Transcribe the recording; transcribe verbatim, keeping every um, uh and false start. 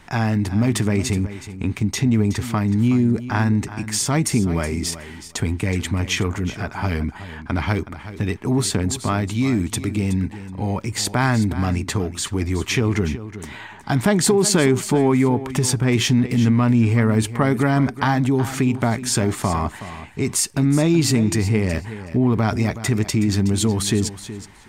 and motivating in continuing to find new and exciting ways to engage my children at home. And I hope that it also inspired you to begin or expand Money Talks with your children. And thanks also for your participation in the Money Heroes program and your feedback so far. It's amazing to hear all about the activities and resources